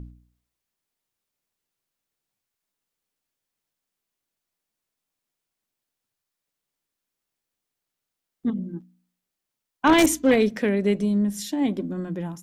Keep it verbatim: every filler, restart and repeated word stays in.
Hı hı. Icebreaker dediğimiz şey gibi mi biraz?